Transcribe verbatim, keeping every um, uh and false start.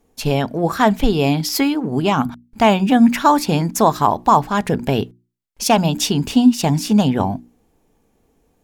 前武汉肺炎虽无恙，但仍超前做好爆发准备。下面请听详细内容。